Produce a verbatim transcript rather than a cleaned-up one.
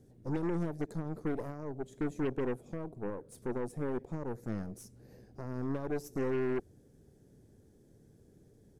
And then we have the concrete owl, which gives you a bit of Hogwarts for those Harry Potter fans. Um, notice the